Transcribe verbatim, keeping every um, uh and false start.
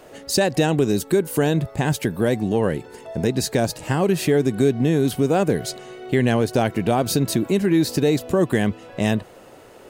sat down with his good friend, Pastor Greg Laurie, and they discussed how to share the good news with others. Here now is Doctor Dobson to introduce today's program and